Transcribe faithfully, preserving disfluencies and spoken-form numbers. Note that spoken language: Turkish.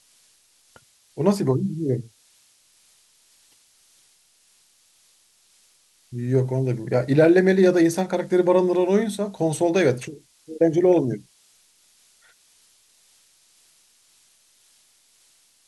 O nasıl bir oyun bilmiyorum. Yok onu da bilmiyorum. Ya ilerlemeli ya da insan karakteri barındıran oyunsa konsolda evet çok eğlenceli olmuyor.